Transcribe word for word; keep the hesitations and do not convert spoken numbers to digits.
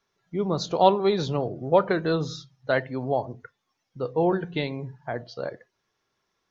"You must always know what it is that you want," the old king had said.